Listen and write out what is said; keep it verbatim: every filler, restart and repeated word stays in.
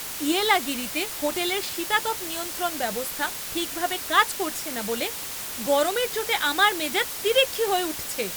ইয়েলাগিরিতে হোটেলের শীতাতপ নিয়ন্ত্রণ ব্যবস্থা ঠিকভাবে কাজ করছে না বলে গরমের চোটে আমার মেজাজ তিরিক্ষি হয়ে উঠছে।